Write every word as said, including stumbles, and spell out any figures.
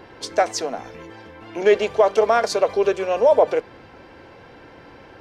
stazionari. Lunedì quattro marzo la coda di una nuova